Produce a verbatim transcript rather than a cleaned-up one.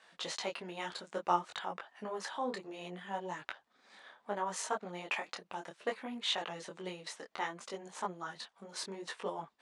just taken me out of the bathtub and was holding me in her lap, when I was suddenly attracted by the flickering shadows of leaves that danced in the sunlight on the smooth floor.